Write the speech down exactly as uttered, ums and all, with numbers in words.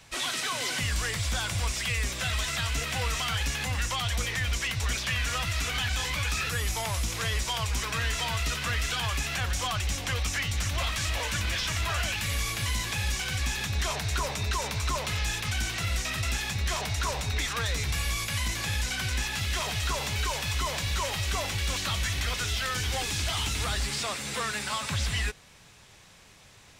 Let's go! Speed rage fast once again. Dynamite sound will blow your mind. Move your body when you hear the beat. We're gonna speed it up to the max unlimited. Rave on, rave on, we're gonna rave on to break it on. Everybody, feel the beat. Rock this world, ignition break. Go, go, go, go. Go, go, beat rave. Go, go, go, go, go, go. Don't stop because the journey won't stop. Rising sun, burning hot, we're speeding.